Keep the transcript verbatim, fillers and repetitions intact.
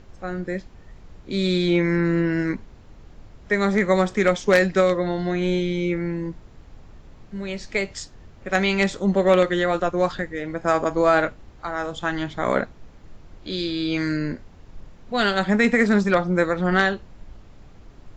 bastantes. Y mmm, tengo así como estilo suelto, como muy muy sketch, que también es un poco lo que llevo al tatuaje, que he empezado a tatuar a dos años ahora. Y mmm, bueno, la gente dice que es un estilo bastante personal.